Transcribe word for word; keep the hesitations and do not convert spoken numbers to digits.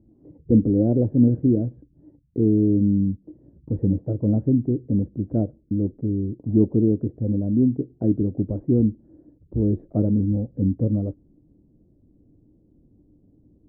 emplear las energías en, pues en estar con la gente, en explicar lo que yo creo que está en el ambiente. Hay preocupación, pues ahora mismo en torno a las